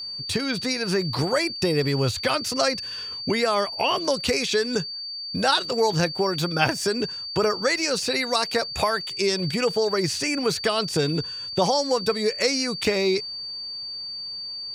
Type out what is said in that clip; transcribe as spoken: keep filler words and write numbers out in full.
Tuesday is a great day to be a Wisconsinite. We are on location, not at the world headquarters of Madison, but at Radio City Rocket Park in beautiful Racine, Wisconsin, the home of W A U K